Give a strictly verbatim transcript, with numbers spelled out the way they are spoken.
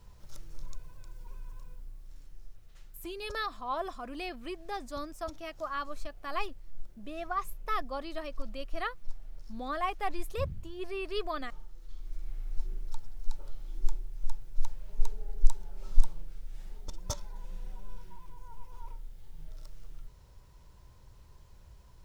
Cinema हलहरूले वृद्ध जनसङ्ख्याको आवश्यकतालाई बेवास्ता गरिरहेको देखेर मलाई त रिसले तिरिरि बनायो।